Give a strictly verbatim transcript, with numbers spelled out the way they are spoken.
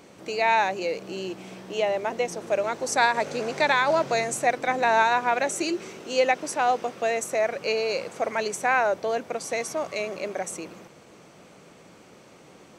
investigadas y, y, y además de eso fueron acusadas aquí en Nicaragua, pueden ser trasladadas a Brasil y el acusado pues puede ser eh, formalizado todo el proceso en, en Brasil.